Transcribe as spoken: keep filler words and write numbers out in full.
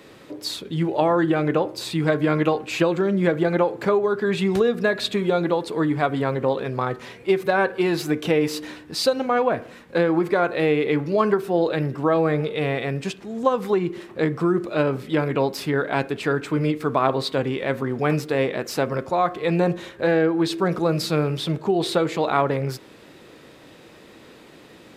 You are young adults, you have young adult children, you have young adult coworkers, you live next to young adults, or you have a young adult in mind. If that is the case, send them my way. Uh, we've got a, a wonderful and growing and, and just lovely uh, group of young adults here at the church. We meet for Bible study every Wednesday at seven o'clock, and then uh, we sprinkle in some, some cool social outings.